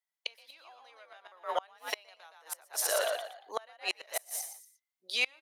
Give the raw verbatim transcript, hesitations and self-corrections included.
If you only remember one thing about this episode, let it be this. You